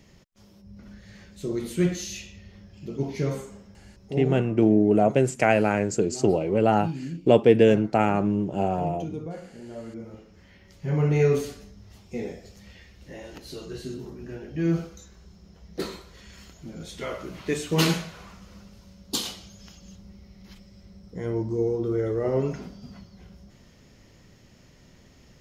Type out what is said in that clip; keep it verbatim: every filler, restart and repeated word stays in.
So we switch the bookshelf ที่มันดูแล้วเป็นสกายไลน์สวยๆเวลาเราไปเดินตามhammer nails in it, and so this is what we're going to do. I'm going to start with this one, and we'll go all the way around.